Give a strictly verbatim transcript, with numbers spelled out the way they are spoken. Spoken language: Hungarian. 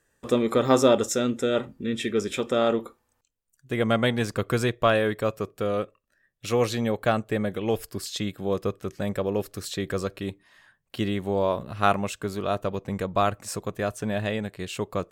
Amikor Hazard a center, nincs igazi csatáruk. Igen, mert megnézzük a középpályájukat, ott uh, Jorginho, Kanté, meg Loftus-Cheek volt ott, ott inkább a Loftus-Cheek az, aki kirívó a hármas közül, általában inkább bárki szokott játszani a helyének, és sokkal